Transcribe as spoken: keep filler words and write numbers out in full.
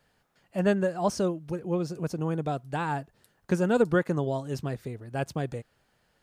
And then the, also what was what's annoying about that, because another brick in the wall is my favorite. That's my big.